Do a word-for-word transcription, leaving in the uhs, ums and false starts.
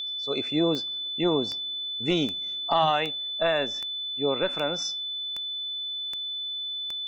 So if you use, use V I as your reference,